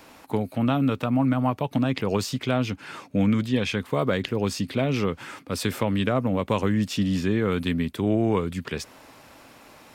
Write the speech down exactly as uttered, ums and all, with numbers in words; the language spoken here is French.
qu'on a notamment le même rapport qu'on a avec le recyclage, où on nous dit à chaque fois, bah, avec le recyclage, bah, c'est formidable, on ne va pas réutiliser euh, des métaux, euh, du plastique.